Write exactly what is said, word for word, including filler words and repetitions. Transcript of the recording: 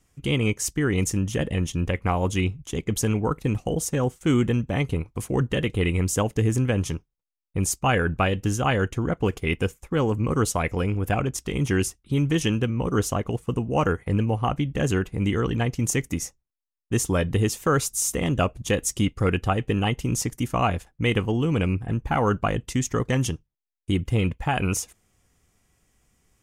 Gaining experience in jet engine technology, Jacobson worked in wholesale food and banking before dedicating himself to his invention. Inspired by a desire to replicate the thrill of motorcycling without its dangers, he envisioned a motorcycle for the water in the Mojave Desert in the early nineteen sixties. This led to his first stand-up jet ski prototype in nineteen sixty-five, made of aluminum and powered by a two-stroke engine. He obtained patents